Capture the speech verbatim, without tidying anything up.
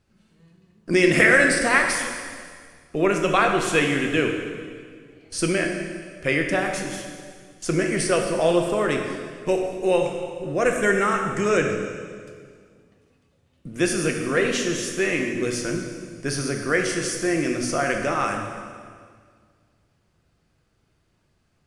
And the inheritance tax? Well, what does the Bible say you're to do? Submit. Pay your taxes. Submit yourself to all authority. But, well, what if they're not good? This is a gracious thing, listen. This is a gracious thing in the sight of God.